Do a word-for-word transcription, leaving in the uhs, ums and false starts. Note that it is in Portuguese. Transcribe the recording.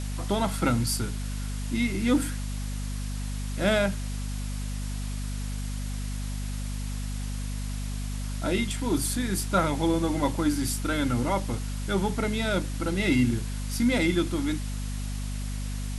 Tô na França. E, e eu... É... Aí, tipo, se está rolando alguma coisa estranha na Europa, eu vou pra minha, pra minha ilha. Se minha ilha eu tô vendo...